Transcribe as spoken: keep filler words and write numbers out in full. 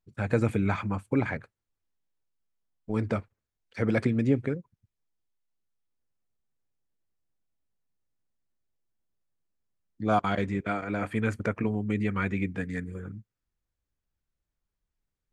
هكذا في اللحمه، في كل حاجه. وانت بتحب الاكل الميديوم كده؟ لا عادي، لا لا، في ناس بتاكله ميديوم عادي جدا يعني.